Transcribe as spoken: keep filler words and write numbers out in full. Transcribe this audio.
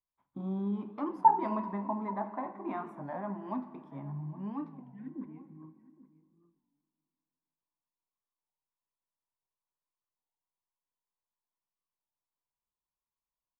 E eu não sabia muito bem como lidar porque eu era criança, né? Eu era muito pequena, muito pequena mesmo.